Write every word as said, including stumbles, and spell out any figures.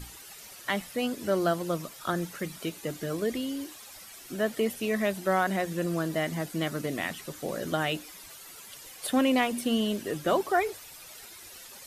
I think the level of unpredictability that this year has brought has been one that has never been matched before. Like twenty nineteen, though crazy,